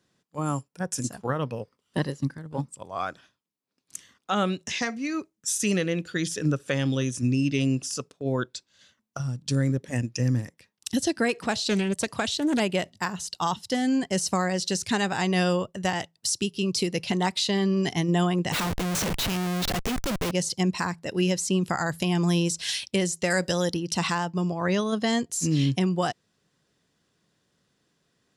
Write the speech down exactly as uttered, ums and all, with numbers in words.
Wow, that's incredible. So, that is incredible. That's a lot. Um, have you seen an increase in the families needing support uh, during the pandemic? That's a great question. And it's a question that I get asked often as far as just kind of, I know that speaking to the connection and knowing that how things have changed, I think the biggest impact that we have seen for our families is their ability to have memorial events mm. and what